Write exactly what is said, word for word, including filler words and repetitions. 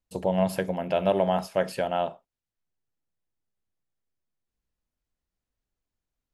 supongo, no sé, como entenderlo más fraccionado.